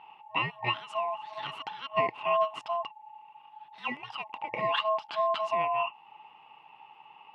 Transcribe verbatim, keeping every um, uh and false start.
While Basil has a candle for an instant, he always looked precaution to change his armour.